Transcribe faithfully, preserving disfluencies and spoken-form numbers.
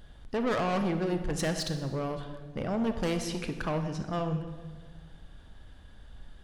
They were all he really possessed in the world, the only place he could call his own.